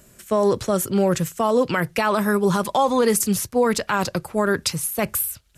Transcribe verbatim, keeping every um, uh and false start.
Full plus more to follow. Mark Gallagher will have all the latest in sport at a quarter to six.